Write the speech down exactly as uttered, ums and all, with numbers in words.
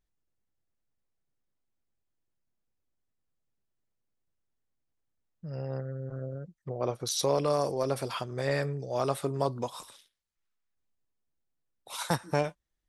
مم، ولا في الصالة ولا في الحمام ولا في المطبخ.